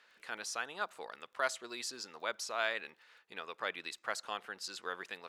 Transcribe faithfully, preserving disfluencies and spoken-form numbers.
kind of signing up for, and the press releases and the website, and you know they'll probably do these press conferences where everything looks